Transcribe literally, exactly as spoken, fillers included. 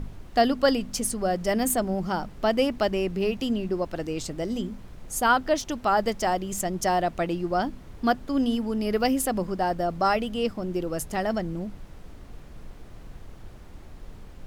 ತಲುಪಲಿಚ್ಛಿಸುವ ಜನಸಮೂಹ ಪದೇ ಪದೇ ಭೇಟಿ ನೀಡುವ ಪ್ರದೇಶದಲ್ಲಿ ಸಾಕಷ್ಟು ಪಾದಚಾರಿ ಸಂಚಾರ ಪಡೆಯುವ ಮತ್ತು ನೀವು ನಿರ್ವಹಿಸಬಹುದಾದ ಬಾಡಿಗೆ ಹೊಂದಿರುವ ಸ್ಥಳವನ್ನು